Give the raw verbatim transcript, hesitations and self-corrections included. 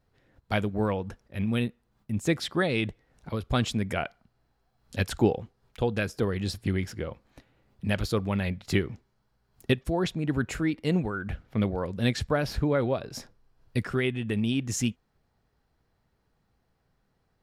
by the world. And when in sixth grade, I was punched in the gut at school. Told that story just a few weeks ago in episode one ninety-two. It forced me to retreat inward from the world and express who I was. It created a need to seek